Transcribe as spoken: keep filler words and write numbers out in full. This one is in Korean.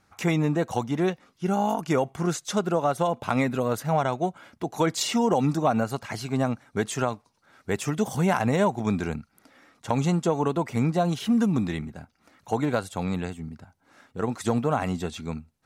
박혀 있는데 거기를 이렇게 옆으로 스쳐 들어가서 방에 들어가서 생활하고 또 그걸 치울 엄두가 안 나서 다시 그냥 외출하고 외출도 거의 안 해요. 그분들은. 정신적으로도 굉장히 힘든 분들입니다. 거길 가서 정리를 해줍니다. 여러분 그 정도는 아니죠 지금.